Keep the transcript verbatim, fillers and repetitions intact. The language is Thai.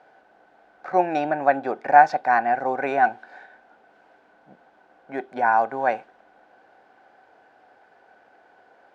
พรุ่งนี้มันวันหยุดราชการนะรู้เรียงหยุดยาวด้วย